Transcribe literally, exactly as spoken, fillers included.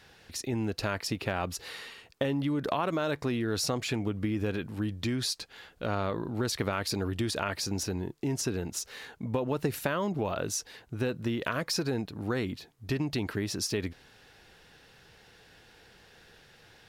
in the taxi cabs. And you would automatically, your assumption would be that it reduced uh, risk of accident or reduced accidents and incidents. But what they found was that the accident rate didn't increase. It stayed